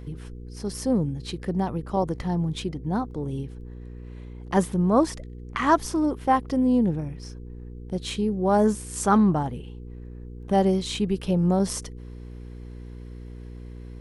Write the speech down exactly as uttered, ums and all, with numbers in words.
so soon that she could not recall the time when she did not believe, as the most absolute fact in the universe, that she was somebody. That is, she became most